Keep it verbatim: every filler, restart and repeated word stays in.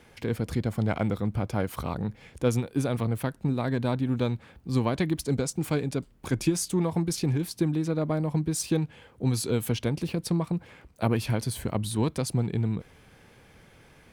Stellvertreter von der anderen Partei fragen. Da ist einfach eine Faktenlage da, die du dann so weitergibst. Im besten Fall interpretierst du noch ein bisschen, hilfst dem Leser dabei noch ein bisschen, um es äh, verständlicher zu machen. Aber ich halte es für absurd, dass man in einem